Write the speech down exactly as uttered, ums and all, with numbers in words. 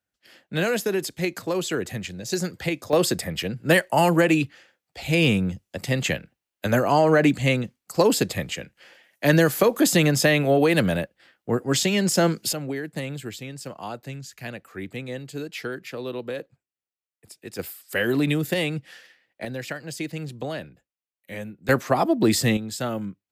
Now notice that it's pay closer attention. This isn't pay close attention. They're already paying attention, and they're already paying close attention. And they're focusing and saying, well, wait a minute. We're, we're seeing some, some weird things. We're seeing some odd things kind of creeping into the church a little bit. It's, it's a fairly new thing, and they're starting to see things blend. And they're probably seeing some